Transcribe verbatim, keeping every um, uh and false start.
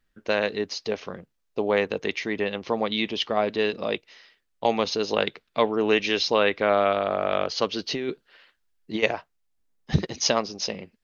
that it's different the way that they treat it. And from what you described it, like almost as like a religious like uh substitute. Yeah, it sounds insane.